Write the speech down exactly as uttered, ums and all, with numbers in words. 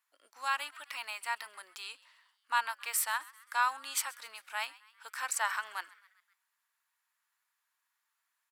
गुवारै फोथायनाय जादोंमोन दि मानेकश'आ गावनि साख्रिनिफ्राय होखारजाहांमोन।